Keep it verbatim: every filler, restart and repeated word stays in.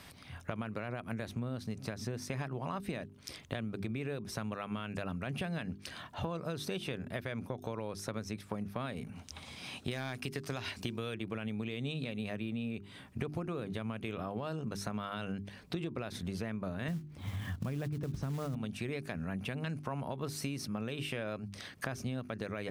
Rahman berharap anda semua sentiasa sihat walafiat dan bergembira bersama Rahman dalam rancangan Whole Earth Station F M Kokoro tujuh puluh enam perpuluhan lima. Ya, kita telah tiba di bulan yang mulia ini, yakni hari ini dua puluh dua Jamadil Awal bersamaan tujuh belas Disember. Eh. Marilah kita bersama menceriakan rancangan From Overseas Malaysia, khasnya pada Raya